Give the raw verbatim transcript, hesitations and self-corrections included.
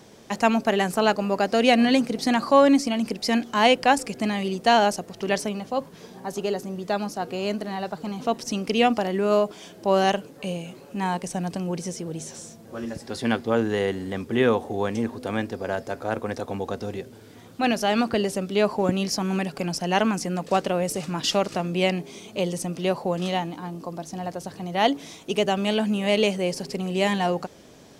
Estamos para lanzar la convocatoria, no la inscripción a jóvenes, sino la inscripción a E C As que estén habilitadas a postularse a INEFOP, así que las invitamos a que entren a la página de INEFOP, se inscriban para luego poder, eh, nada, que se anoten gurises y gurisas. ¿Cuál es la situación actual del empleo juvenil justamente para atacar con esta convocatoria? Bueno, sabemos que el desempleo juvenil son números que nos alarman, siendo cuatro veces mayor también el desempleo juvenil en, en comparación a la tasa general, y que también los niveles de sostenibilidad en la educación